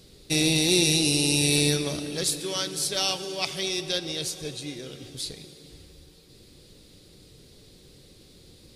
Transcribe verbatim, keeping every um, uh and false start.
لست أنساه وحيدا يستجير الحسين.